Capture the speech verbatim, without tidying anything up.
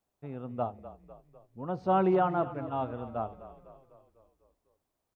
இருந்தால், குணசாலியான பெண்ணாக இருந்தால்